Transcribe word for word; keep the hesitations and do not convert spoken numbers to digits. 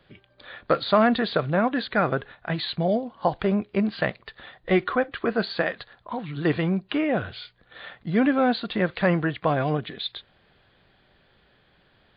But scientists have now discovered a small hopping insect equipped with a set of living gears. University of Cambridge biologists